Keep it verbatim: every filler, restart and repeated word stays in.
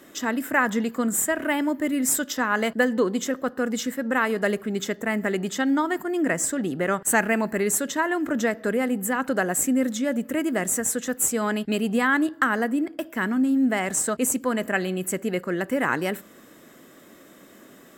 Sociali fragili con Sanremo per il sociale dal dodici al quattordici febbraio dalle quindici e trenta alle diciannove con ingresso libero. Sanremo per il sociale è un progetto realizzato dalla sinergia di tre diverse associazioni, Meridiani, Aladdin e Canone Inverso, e si pone tra le iniziative collaterali al